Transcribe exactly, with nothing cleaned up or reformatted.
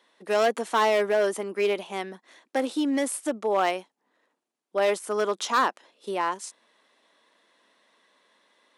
The girl at the fire rose and greeted him, but he missed the boy. "Where's the little chap?" he asked.